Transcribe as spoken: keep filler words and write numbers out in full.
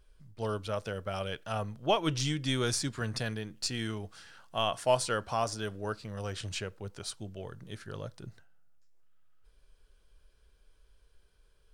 blurbs out there about it. Um, what would you do as superintendent to uh, foster a positive working relationship with the school board if you're elected?